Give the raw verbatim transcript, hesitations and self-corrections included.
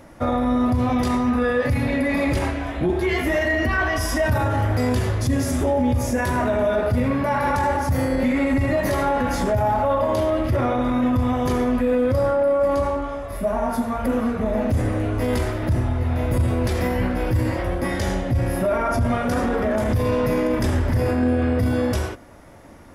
Oh, baby, we'll give it another shot. Just hold me tight, look in my eyes. Give it another try. Oh, come on, girl, fly to my love again. Fly to my love again.